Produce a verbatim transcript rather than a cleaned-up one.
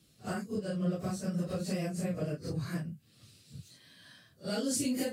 aku dan melepaskan kepercayaan saya pada Tuhan. Lalu singkat